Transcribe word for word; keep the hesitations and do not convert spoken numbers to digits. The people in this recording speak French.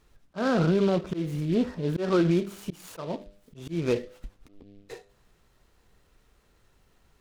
un rue Mon-Plaisir, zéro huit six cents, Givet.